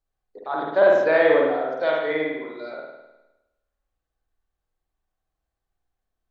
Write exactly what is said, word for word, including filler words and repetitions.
اتعلمتها ازاي ولا عرفتها فين ولا؟